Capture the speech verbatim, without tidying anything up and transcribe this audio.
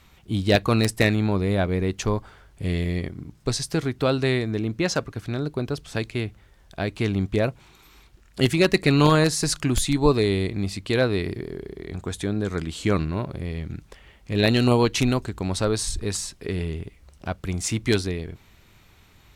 y ya con este ánimo de haber hecho eh, pues este ritual de, de limpieza, porque al final de cuentas pues hay que, hay que limpiar. Y fíjate que no es exclusivo de, ni siquiera de, en cuestión de religión, ¿no? Eh, el Año Nuevo Chino, que como sabes es eh, a principios de,